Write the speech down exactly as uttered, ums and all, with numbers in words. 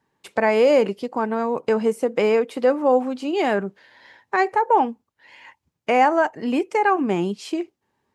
Pra ele que quando eu eu receber eu te devolvo o dinheiro. Aí tá bom. Ela literalmente